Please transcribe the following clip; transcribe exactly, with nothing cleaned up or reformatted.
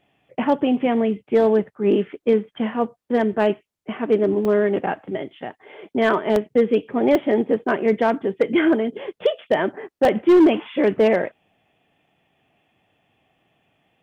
helping families deal with grief is to help them by having them learn about dementia. Now, as busy clinicians, it's not your job to sit down and teach them, but do make sure they're